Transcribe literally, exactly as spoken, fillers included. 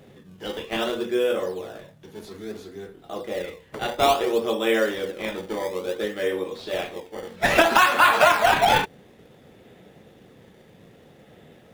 does it count as a good or what? If it's a good, it's a good. Okay. I thought it was hilarious and adorable that they made a little shackle for him.